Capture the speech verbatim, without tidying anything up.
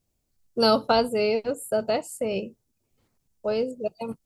Não, fazer eu até sei. Pois é.